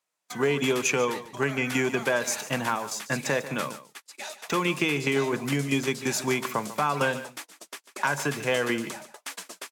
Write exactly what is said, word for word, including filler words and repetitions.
Radio show bringing you the best in house and techno. Tony K here with new music this week from Fallon, Acid Harry,